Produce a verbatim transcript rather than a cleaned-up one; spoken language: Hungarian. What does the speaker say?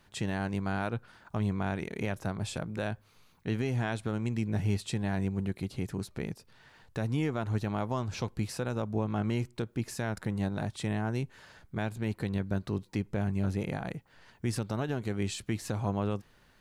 csinálni már, ami már értelmesebb, de egy vé há es-ben mindig nehéz csinálni mondjuk így hétszázhúsz pé-t. Tehát nyilván, hogyha már van sok pixeled, abból már még több pixelt könnyen lehet csinálni, mert még könnyebben tud tippelni az á i. Viszont a nagyon kevés pixel halmazod